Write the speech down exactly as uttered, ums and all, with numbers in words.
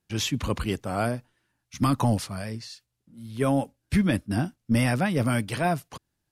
je suis propriétaire, je m'en confesse. Ils ont plus maintenant, mais avant, il y avait un grave problème.